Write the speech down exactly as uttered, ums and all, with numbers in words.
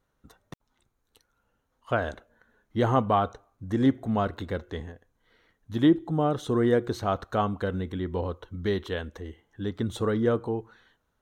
خیر، یہاں بات دلیپ کمار کی کرتے ہیں۔ دلیپ کمار سوریا کے ساتھ کام کرنے کے لیے بہت بے چین تھے، لیکن سوریا کو